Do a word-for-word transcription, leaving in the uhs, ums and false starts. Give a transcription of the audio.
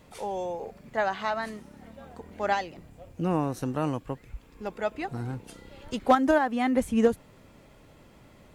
o trabajaban por alguien? No, sembraron lo propio. ¿Lo propio? Ajá. ¿Y cuándo habían recibido